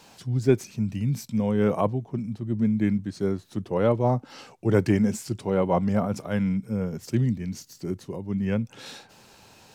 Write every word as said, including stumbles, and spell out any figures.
zusätzlichen Dienst neue Abokunden zu gewinnen, denen bisher es zu teuer war oder denen es zu teuer war, mehr als einen äh, Streamingdienst äh, zu abonnieren.